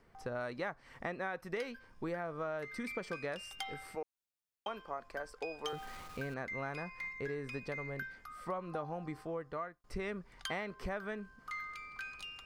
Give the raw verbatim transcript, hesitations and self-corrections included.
Uh, yeah, and uh, today we have uh, two special guests for one podcast over in Atlanta. It is the gentleman from the Home Before Dark, Tim and Kevin.